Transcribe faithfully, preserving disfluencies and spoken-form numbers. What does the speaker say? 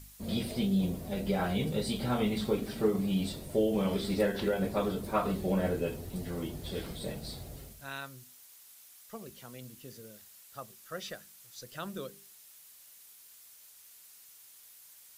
gifting him a game. Has he come in this week through his form and obviously his attitude around the club? Is it partly born out of the injury circumstance? Um, probably come in because of the public pressure. I've succumbed to it.